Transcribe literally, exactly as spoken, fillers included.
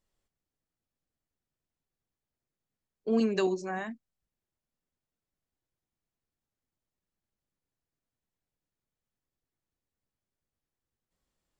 Windows, né?